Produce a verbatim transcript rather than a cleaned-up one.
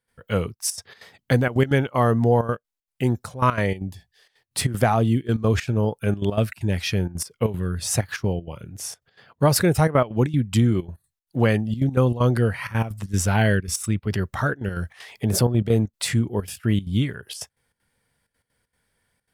oats, and that women are more inclined to value emotional and love connections over sexual ones. We're also going to talk about what do you do when you no longer have the desire to sleep with your partner and it's only been two or three years.